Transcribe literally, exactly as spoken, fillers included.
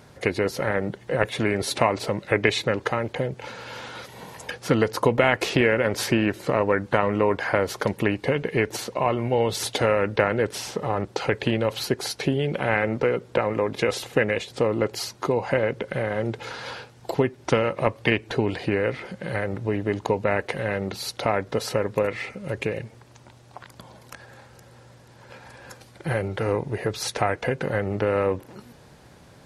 packages and actually install some additional content. So let's go back here and see if our download has completed. It's almost uh, done. It's on thirteen of sixteen, and the download just finished. So let's go ahead and quit the update tool here, and we will go back and start the server again. And uh, we have started, and uh,